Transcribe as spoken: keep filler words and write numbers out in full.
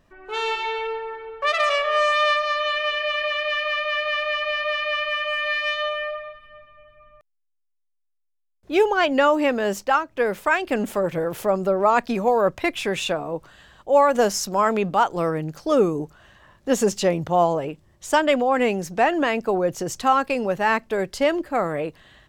You might know him as Doctor Frankenfurter from the Rocky Horror Picture Show or the smarmy butler in Clue. This is Jane Pauley. Sunday mornings, Ben Mankiewicz is talking with actor Tim Curry